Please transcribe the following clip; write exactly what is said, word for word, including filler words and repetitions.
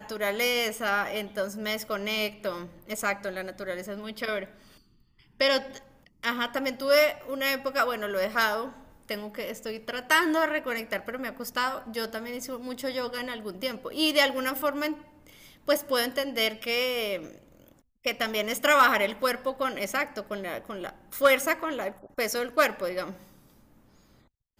naturaleza, entonces me desconecto. Exacto, la naturaleza es muy chévere. Pero, ajá, también tuve una época, bueno, lo he dejado, tengo que, estoy tratando de reconectar, pero me ha costado. Yo también hice mucho yoga en algún tiempo y de alguna forma, pues puedo entender que, que también es trabajar el cuerpo con, exacto, con la, con la fuerza, con la- el peso del cuerpo, digamos.